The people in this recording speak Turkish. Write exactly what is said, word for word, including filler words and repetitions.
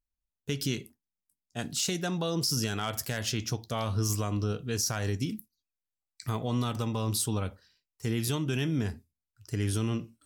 Peki yani şeyden bağımsız, yani artık her şey çok daha hızlandı vesaire değil. Ha, onlardan bağımsız olarak televizyon dönemi mi? Televizyonun